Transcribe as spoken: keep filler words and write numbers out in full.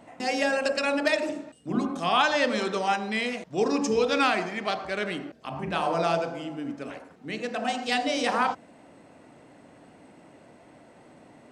අයියාලට කරන්න බැරි. මුළු කාලයම යොදවන්නේ බොරු චෝදනා ඉදිරිපත් කරමින් අපිට අවලාද වීම විතරයි. මේක තමයි කියන්නේ යහ